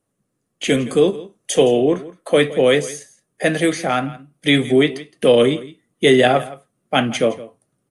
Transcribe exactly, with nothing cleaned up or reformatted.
Jyngl, Töwr, Coed Poeth, Penrhiwllan, Briwfwyd, Doi, Ieuaf, Banjo.